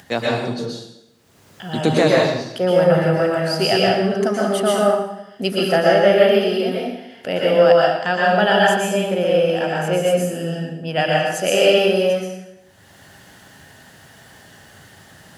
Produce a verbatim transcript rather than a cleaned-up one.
¿Qué haces? ¿Y tú qué haces? Qué bueno, qué bueno. Sí, a mí me gusta mucho disfrutar del aire libre, pero hago un balance entre a veces mirar las series,